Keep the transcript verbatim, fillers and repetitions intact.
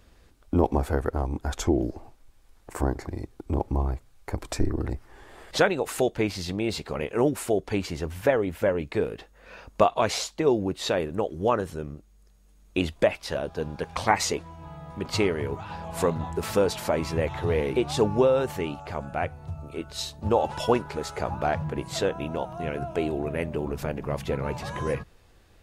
Not my favourite album at all, frankly. Not my cup of tea, really. It's only got four pieces of music on it, and all four pieces are very, very good. But I still would say that not one of them is better than the classic material from the first phase of their career. It's a worthy comeback. It's not a pointless comeback, but it's certainly not, you know, the be-all and end-all of Van der Graaf Generator's career.